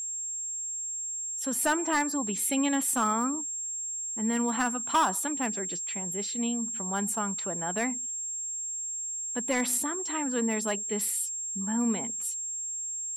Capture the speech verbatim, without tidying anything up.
So sometimes we'll be singing a song and then we'll have a pause. Sometimes we're just transitioning from one song to another. But there are some times when there's like this moment